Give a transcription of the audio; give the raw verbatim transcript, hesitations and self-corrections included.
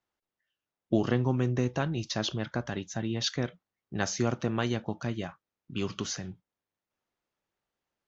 Hurrengo mendeetan itsas merkataritzari esker, nazioarte mailako kaia bihurtu zen.